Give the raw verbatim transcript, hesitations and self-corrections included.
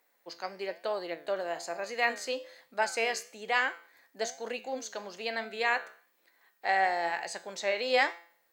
buscar un director o directora de la residència va ser estirar dels currículums que ens havien enviat a la conselleria